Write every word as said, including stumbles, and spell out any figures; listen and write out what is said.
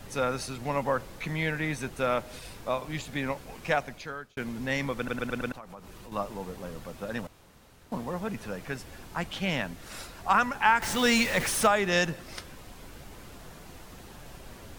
Uh, this is one of our communities that uh, uh, used to be a Catholic church, and the name of it, I'll talk about a, lot, a little bit later, but uh, anyway, I want to wear a hoodie today because I can. I'm actually excited